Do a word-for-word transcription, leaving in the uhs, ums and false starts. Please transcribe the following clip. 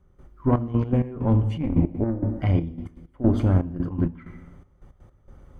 Running low on fuel, all eight force landed on the